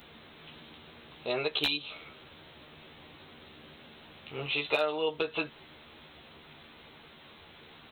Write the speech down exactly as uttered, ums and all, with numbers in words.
and the key. And she's got a little bit of